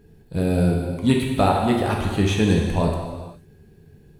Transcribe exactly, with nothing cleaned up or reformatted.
یک با... یک اپلیکیشن پاد